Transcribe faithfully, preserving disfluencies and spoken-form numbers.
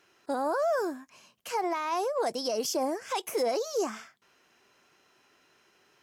哦，看来我的眼神还可以呀。